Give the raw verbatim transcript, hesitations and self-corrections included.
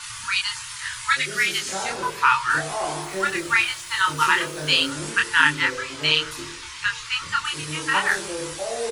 greatest, we're the greatest superpower. We're the greatest in a lot of things, but not everything. There's things that we can do better.